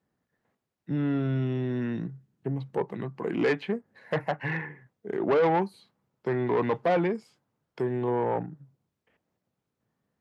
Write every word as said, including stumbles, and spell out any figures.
Mm, ¿qué más puedo tener por ahí? Leche, eh, huevos, tengo nopales, tengo